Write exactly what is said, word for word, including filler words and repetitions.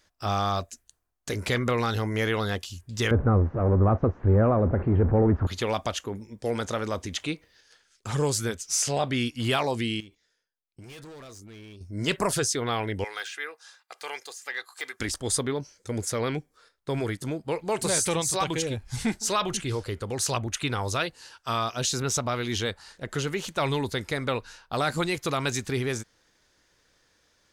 a ten Campbell na ňom mieril nejakých devätnásť alebo dvadsať striel, ale takých, že polovicu chytil lapačku pol metra vedľa tyčky. Hroznec, slabý, jalový, nedôrazný, neprofesionálny bol Nashville a Toronto sa tak ako keby prispôsobilo tomu celému, tomu rytmu. Bol, bol to ne, slabúčky, slabúčky hokej, to bol slabúčky naozaj. A ešte sme sa bavili, že akože vychytal nulu ten Campbell, ale ako niekto dá medzi tri hviezdy,